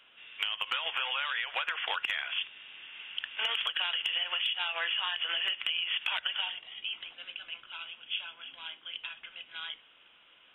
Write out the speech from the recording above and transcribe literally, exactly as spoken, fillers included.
Now, the Belleville area weather forecast. Mostly cloudy today with showers, highs in the fifties. Partly cloudy this evening, then becoming cloudy with showers likely after midnight.